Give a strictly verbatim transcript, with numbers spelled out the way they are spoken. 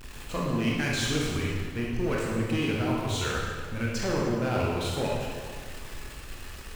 Funnily and swiftly, they poured from the gate of Alcocer, and a terrible battle was fought.